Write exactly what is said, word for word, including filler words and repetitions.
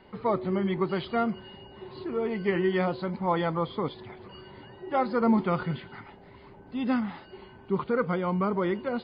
فاطمه میگذاشتم صدای گریه حسن پایم را سست کرد. در زدم و داخل شدم. دیدم دختر پیامبر با یک دست